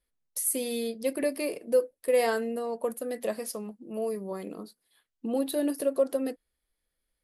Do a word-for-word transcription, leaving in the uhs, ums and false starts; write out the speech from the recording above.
Sí, yo creo que do- creando cortometrajes somos muy buenos. Muchos de nuestros cortometrajes